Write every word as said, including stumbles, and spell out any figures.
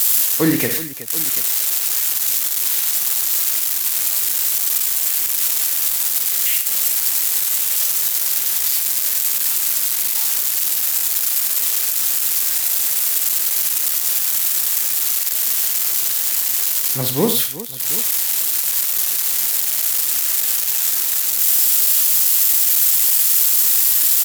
قول لي كده. مظبوط